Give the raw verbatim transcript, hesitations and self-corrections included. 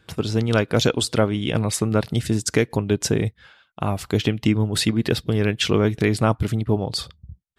tvrzení lékaře o zdraví a na standardní fyzické kondici a v každém týmu musí být aspoň jeden člověk, který zná první pomoc.